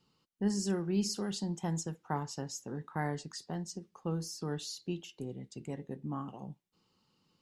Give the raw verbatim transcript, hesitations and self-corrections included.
This is a resource-intensive process that requires expensive closed-source speech data to get a good model.